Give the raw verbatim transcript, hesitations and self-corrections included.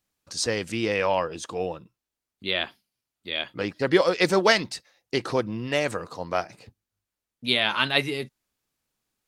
to say V A R is going. Yeah. Yeah. Like, if it went, it could never come back. Yeah. And I, it,